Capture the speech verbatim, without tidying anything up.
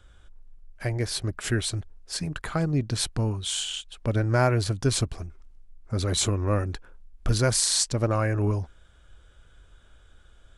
Angus MacPherson seemed kindly disposed, but in matters of discipline, as I soon learned, possessed of an iron will.